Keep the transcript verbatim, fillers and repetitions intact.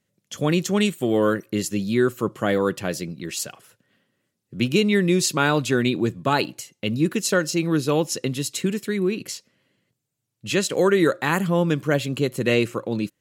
twenty twenty-four is the year for prioritizing yourself. Begin your new smile journey with Byte, and you could start seeing results in just two to three weeks. Just order your at-home impression kit today for only